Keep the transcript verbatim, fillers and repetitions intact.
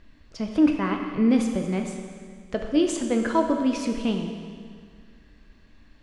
To think that, in this business, the police have been culpably supine.